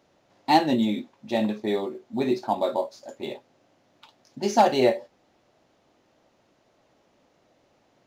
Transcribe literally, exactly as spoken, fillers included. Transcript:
and the new gender field with its combo box appear. This idea